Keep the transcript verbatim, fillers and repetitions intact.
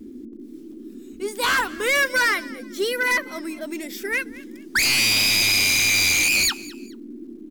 Is that a man riding a giraffe? I mean, I mean a shrimp?